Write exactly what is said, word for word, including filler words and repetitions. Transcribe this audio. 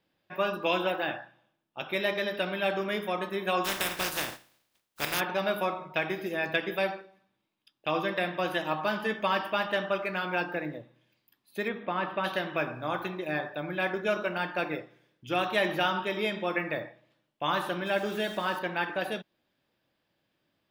Temples बहुत ज़्यादा है, अकेले अकेले तमिलनाडु में ही फोर्टी थ्री थाउजेंड टेम्पल्स हैं, कर्नाटका में thirty thirty five thousand temples है। अपन सिर्फ पाँच पाँच टेम्पल के नाम याद करेंगे, सिर्फ पाँच पाँच टेम्पल नॉर्थ इंडिया तमिलनाडु के और कर्नाटका के, जो आके एग्जाम के लिए इंपॉर्टेंट है। पाँच तमिलनाडु से, पाँच कर्नाटका से,